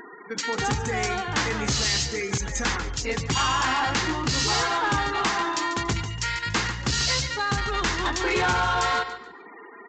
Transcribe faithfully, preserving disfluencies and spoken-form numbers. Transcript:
For today, in these last days of time. If I rule the world, if I rule, and we all